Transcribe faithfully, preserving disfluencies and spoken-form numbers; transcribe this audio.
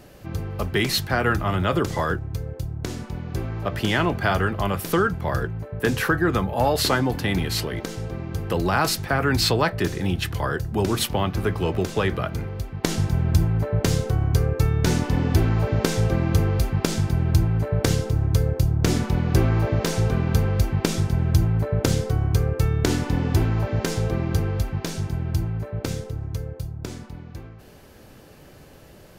a bass pattern on another part, a piano pattern on a third part, then trigger them all simultaneously. The last pattern selected in each part will respond to the global play button.